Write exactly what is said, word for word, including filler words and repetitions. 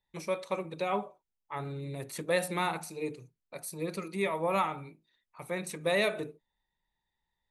مشروع التخرج بتاعه عن تشباية اسمها اكسلريتور. الاكسلريتور دي عبارة عن حرفيا تشباية